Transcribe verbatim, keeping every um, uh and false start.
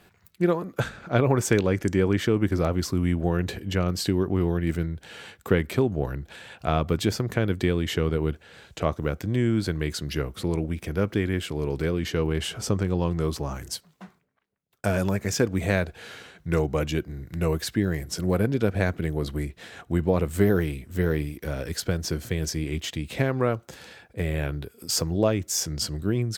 you know, I don't want to say like The Daily Show, because obviously we weren't Jon Stewart, we weren't even Craig Kilborn, uh, but just some kind of daily show that would talk about the news and make some jokes, a little Weekend Update-ish, a little Daily Show-ish, something along those lines. Uh, and like I said, we had no budget and no experience. And what ended up happening was we we bought a very, very uh, expensive, fancy H D camera and some lights and some green